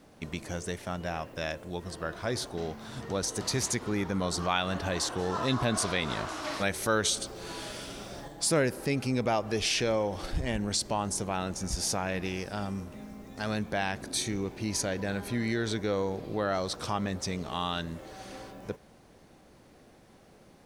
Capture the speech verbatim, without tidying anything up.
because they found out that Wilkinsburg High School was statistically the most violent high school in Pennsylvania. When I first started thinking about this show and response to violence in society, um, I went back to a piece I'd done a few years ago where I was commenting on